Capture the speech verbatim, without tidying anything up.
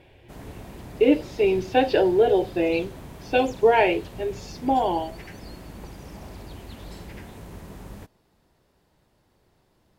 It seemed such a little thing, so bright and small.